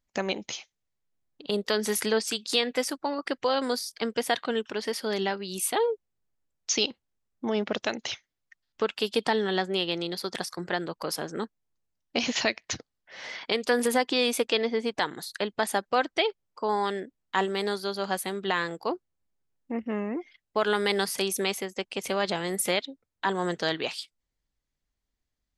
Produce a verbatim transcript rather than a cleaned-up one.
Exactamente. Entonces, lo siguiente, supongo que podemos empezar con el proceso de la visa, Sí, muy importante. porque qué tal no las nieguen y nosotras comprando cosas, ¿no? Exacto. Entonces, aquí dice que necesitamos el pasaporte con al menos dos hojas en blanco, Ujú. por lo menos seis meses de que se vaya a vencer al momento del viaje.